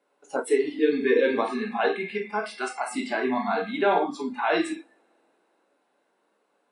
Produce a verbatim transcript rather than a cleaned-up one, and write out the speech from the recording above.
dass tatsächlich irgendwer irgendwas in den Wald gekippt hat. Das passiert ja immer mal wieder und zum Teil sind